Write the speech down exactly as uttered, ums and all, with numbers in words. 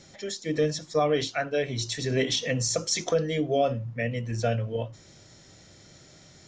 Two students flourished under his tutelage and subsequently won many design awards.